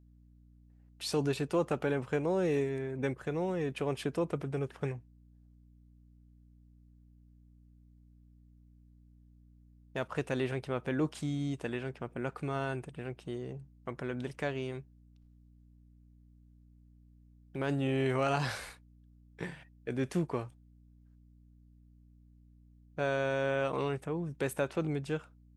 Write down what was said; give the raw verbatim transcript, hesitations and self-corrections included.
Tu sors de chez toi, t'appelles un prénom et d'un prénom et tu rentres chez toi, t'appelles d'un autre prénom. Et après, t'as les gens qui m'appellent Loki, t'as les gens qui m'appellent Lockman, t'as les gens qui m'appellent Abdelkarim, Manu, voilà. Et de tout, quoi. Euh, on en est à où? Ben, c'est à toi de me dire.